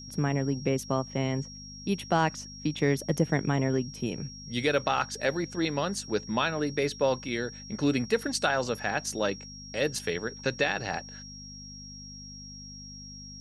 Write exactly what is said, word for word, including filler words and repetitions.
minor league baseball fans. Each box features a different minor league team. You get a box every three months with minor league baseball gear, including different styles of hats like Ed's favorite, the dad hat.